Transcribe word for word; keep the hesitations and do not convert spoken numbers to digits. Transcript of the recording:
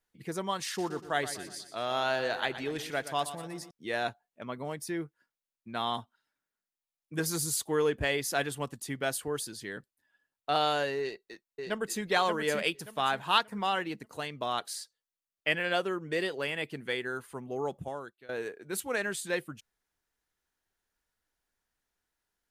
because I'm on shorter prices. Uh, ideally, should I toss one of these? Yeah. Am I going to? Nah. This is a squirrely pace. I just want the two best horses here. Uh, number two, Gallerio, number two, eight to five. Two. Hot commodity at the claim box. And another Mid-Atlantic Invader from Laurel Park. Uh, this one enters today for